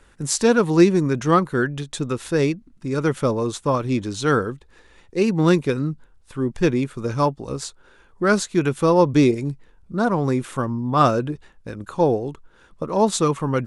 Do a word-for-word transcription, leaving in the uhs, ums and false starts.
Instead of leaving the drunkard to the fate the other fellows thought he deserved, Abe Lincoln, through pity for the helpless, rescued a fellow being not only from mud and cold, but also from a